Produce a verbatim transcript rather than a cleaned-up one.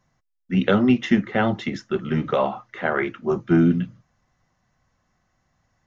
The only two counties that Lugar carried were Boone.